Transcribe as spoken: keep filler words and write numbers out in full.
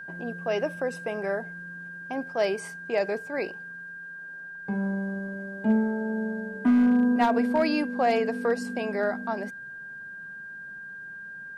and you play the first finger and place the other three. Now before you play the first finger on the